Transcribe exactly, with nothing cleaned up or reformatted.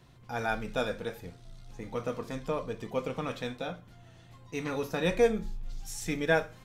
a la mitad de precio. cincuenta por ciento, veinticuatro con ochenta. Y me gustaría que, si mirad,